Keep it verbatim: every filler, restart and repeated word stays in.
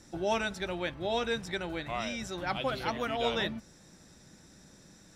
Warden's gonna win. Warden's gonna win right. easily. I'm putting. I'm going all in.